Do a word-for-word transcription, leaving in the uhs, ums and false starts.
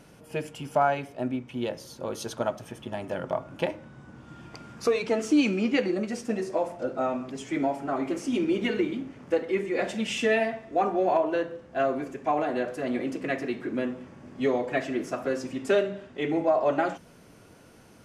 fifty-five megabits per second. So it's just gone up to fifty-nine thereabout, okay? So you can see immediately, let me just turn this off, uh, um, the stream off now. You can see immediately that if you actually share one wall outlet uh, with the power line adapter and your interconnected equipment, your connection rate suffers. If you turn a mobile or now